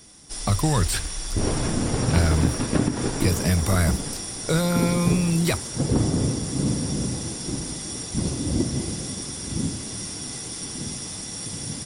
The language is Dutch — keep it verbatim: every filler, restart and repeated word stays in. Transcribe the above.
Akkoord. Um, Cat Empire. Um, ja.